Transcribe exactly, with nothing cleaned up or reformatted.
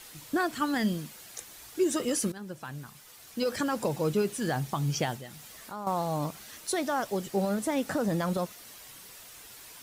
那他们，例如说有什么样的烦恼？你有看到狗狗就会自然放下这样？哦，最大我我们在课程当中